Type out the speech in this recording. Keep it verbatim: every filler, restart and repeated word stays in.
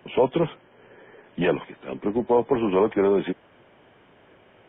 nosotros y a los que están preocupados por su salud quiero decir